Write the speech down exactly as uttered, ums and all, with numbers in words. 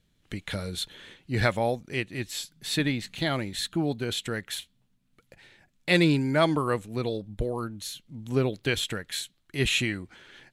because you have all it, it's cities, counties, school districts, any number of little boards, little districts issue